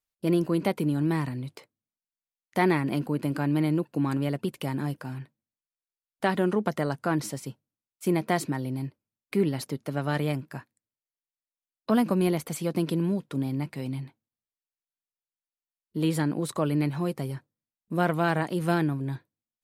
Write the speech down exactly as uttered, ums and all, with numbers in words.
ja niin kuin tätini on määrännyt. Tänään en kuitenkaan mene nukkumaan vielä pitkään aikaan. Tahdon rupatella kanssasi, sinä täsmällinen, kyllästyttävä Varjenka. Olenko mielestäsi jotenkin muuttuneen näköinen? Lisan uskollinen hoitaja, Varvara Ivanovna,